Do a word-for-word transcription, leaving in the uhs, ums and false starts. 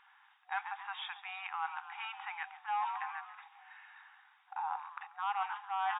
Emphasis should be on the painting itself and it's um, not on the size